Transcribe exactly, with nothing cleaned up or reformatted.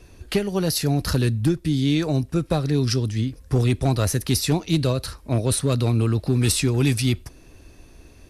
Quelle relation entre les deux pays on peut parler aujourd'hui? Pour répondre à cette question et d'autres, on reçoit dans nos locaux M. Olivier